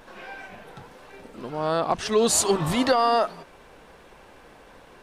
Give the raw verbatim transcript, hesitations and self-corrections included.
Nochmal Abschluss und wieder